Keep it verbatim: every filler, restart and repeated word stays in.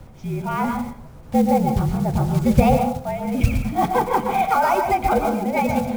喜欢站在你旁边的朋友是谁？欢迎你。好了，一直在考验你的耐心。